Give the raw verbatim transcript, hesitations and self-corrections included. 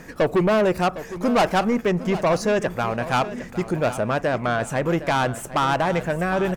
ขอบคุณมากเลยครับคุณวัดครับนี่เป็นกิฟต์วอเชอร์จากเรานะครับที่คุณวัดสามารถจะมาใช้บริการสปาได้ในครั้งหน้าด้วย